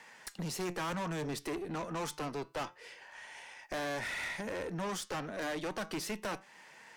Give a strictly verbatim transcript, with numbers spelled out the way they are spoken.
niin siitä anonyymisti no, nostan, tota, äh, nostan äh, jotakin sitä